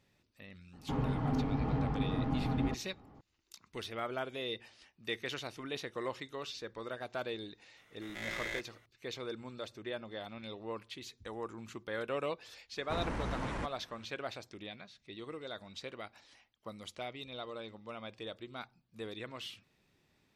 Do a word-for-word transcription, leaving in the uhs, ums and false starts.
eh, sobre la marcha, no hace falta pre-inscribirse, pues se va a hablar de, de quesos azules ecológicos. Se podrá catar el, el mejor queso, queso del mundo asturiano que ganó en el World Cheese Award un super oro. Se va a dar protagonismo a las conservas asturianas, que yo creo que la conserva, cuando está bien elaborada y con buena materia prima, deberíamos